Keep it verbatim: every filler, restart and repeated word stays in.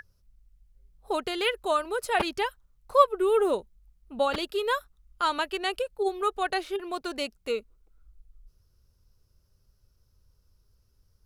হোটেলের কর্মচারীটা খুব রূঢ়, বলে কিনা আমাকে নাকি কুমড়োপটাশের মতো দেখতে।